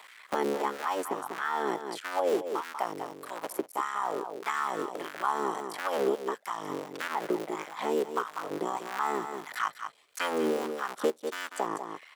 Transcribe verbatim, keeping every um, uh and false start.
มันยังไม่สามารถช่วยป้องกันโควิด สิบเก้า ได้หรือว่าช่วยลดอาการที่มันรุนแรงให้เบาลงได้มากนะคะจึงมีความคิดที่จะ